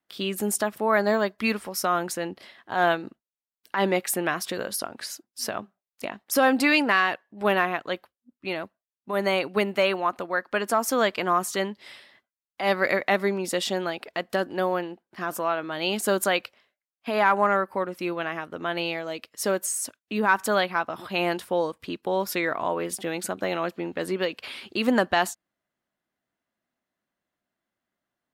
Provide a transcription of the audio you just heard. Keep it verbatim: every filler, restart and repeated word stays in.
keys and stuff for, and they're like beautiful songs, and um, I mix and master those songs. So yeah, so I'm doing that when I have like, you know, when they when they want the work, but it's also like in Austin, every every musician like it does, no one has a lot of money, so it's like, hey, I want to record with you when I have the money, or like, so it's, you have to like have a handful of people, so you're always doing something and always being busy. But like even the best